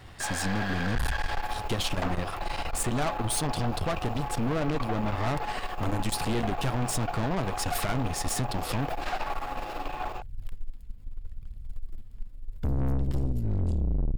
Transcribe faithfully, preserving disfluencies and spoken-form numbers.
ces immeubles neufs qui cachent la mer. C'est là, au cent trente-trois, qu'habite Mohamed Ouamara, un industriel de quarante-cinq ans avec sa femme et ses sept enfants.